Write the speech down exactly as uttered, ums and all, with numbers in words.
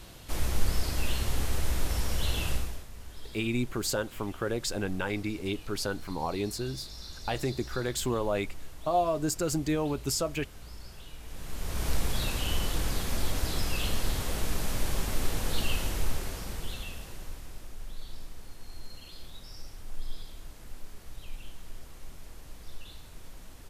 eighty percent from critics and a ninety-eight percent from audiences. I think the critics who are like, oh, this doesn't deal with the subject.